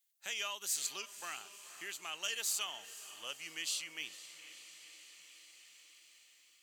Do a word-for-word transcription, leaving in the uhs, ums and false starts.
Hey y'all, this is Luke Bryan. Here's my latest song, Love You, Miss You, Me.